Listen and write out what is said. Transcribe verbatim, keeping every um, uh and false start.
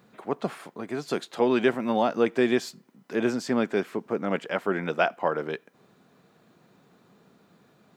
what the f- like this looks totally different than the la- like they just it doesn't seem like they put that much effort into that part of it.